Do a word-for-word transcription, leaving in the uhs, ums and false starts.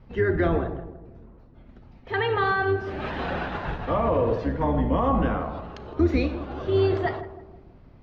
You're going. Coming, Mom. Oh, so you're calling me Mom now. Who's he? He's